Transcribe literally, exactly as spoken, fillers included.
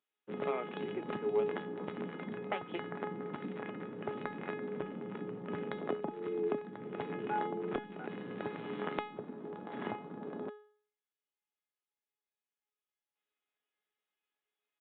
Uh, can you get me the weather? Thank you.